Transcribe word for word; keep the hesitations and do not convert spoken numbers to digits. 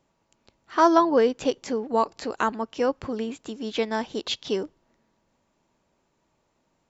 How Long Will IT Take to Walk to Ang Mo Kio Police Divisional H Q